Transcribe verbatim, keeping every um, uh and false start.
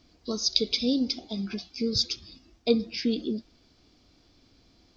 was detained and refused entry